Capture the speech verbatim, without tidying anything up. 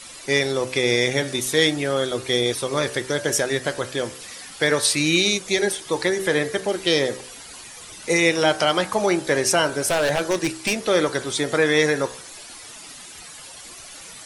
en lo que es el diseño, en lo que son los efectos especiales y esta cuestión. Pero sí tiene su toque diferente porque eh, la trama es como interesante, ¿sabes? Es algo distinto de lo que tú siempre ves, de lo